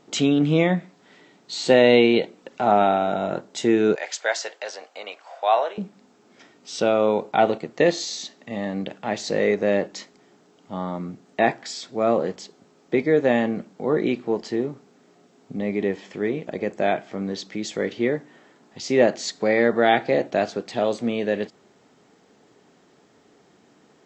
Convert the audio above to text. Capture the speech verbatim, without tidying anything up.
eighteen here, say uh, to express it as an inequality. So I look at this and I say that um, x, well, it's bigger than or equal to negative three. I get that from this piece right here. I see that square bracket. That's what tells me that it's